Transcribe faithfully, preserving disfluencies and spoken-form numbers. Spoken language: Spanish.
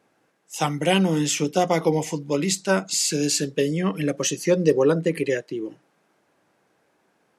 Zambrano en su etapa como futbolista se desempeñó en la posición de volante creativo.